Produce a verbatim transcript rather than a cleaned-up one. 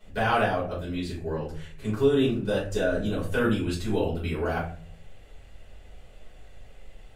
bowed out of the music world, concluding that uh, you know thirty was too old to be a rapper.